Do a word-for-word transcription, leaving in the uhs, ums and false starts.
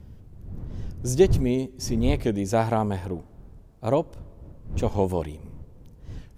S deťmi si niekedy zahráme hru. Rob, čo hovorím.